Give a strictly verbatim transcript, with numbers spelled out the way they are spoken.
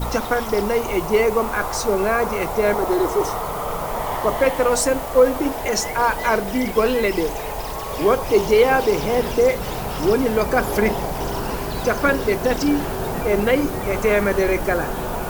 capanɗe nayi e jeegom action ŋaaji e temedere fof ko Petrosen Holding S A ardi golle ɗe woɗɗe jeyaɓe heen ɓe woni Locafrique capanɗe tati e nayi e temedere kala